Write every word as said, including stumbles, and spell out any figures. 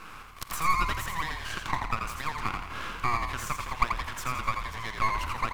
So the next thing we should talk about is mealtime, um, because some people might be concerned about giving your dogs correct